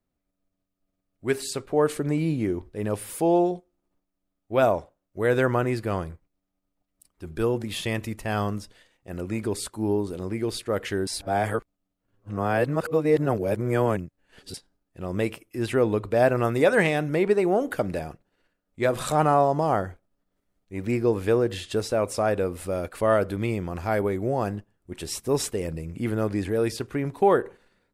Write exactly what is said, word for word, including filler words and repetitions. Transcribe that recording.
with support from the E U, they know full well where their money's going to build these shanty towns and illegal schools and illegal structures. And it'll make Israel look bad. And on the other hand, maybe they won't come down. You have Khan al-Amar, the illegal village just outside of uh, Kfar Adumim on Highway one, which is still standing, even though the Israeli Supreme Court